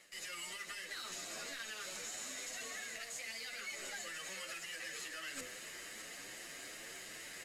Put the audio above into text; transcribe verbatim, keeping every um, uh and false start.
¿Dice algún golpe? No, no, no. Gracias a Dios no. Bueno, ¿cómo termina físicamente?